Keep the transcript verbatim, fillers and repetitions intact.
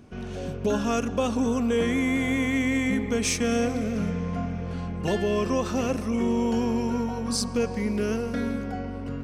با هر بهونه‌ای بشه بابا رو هر روز ببینه،